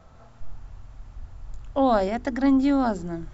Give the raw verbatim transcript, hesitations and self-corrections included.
ой это грандиозно